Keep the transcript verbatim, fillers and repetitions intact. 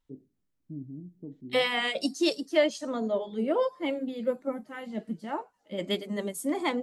Hı hı, çok iyi. Ee, iki, iki aşamalı oluyor. Hem bir röportaj yapacağım e, derinlemesine hem